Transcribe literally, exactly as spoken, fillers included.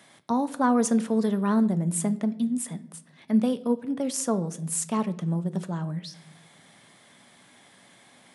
All flowers unfolded around them and sent them incense, and they opened their souls and scattered them over the flowers.